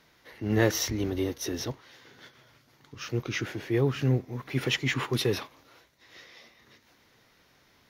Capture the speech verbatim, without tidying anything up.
الناس اللي مدينة تازا وشنو كيشوفوا فيها وشنو وكيفاش كيشوفوا تازا.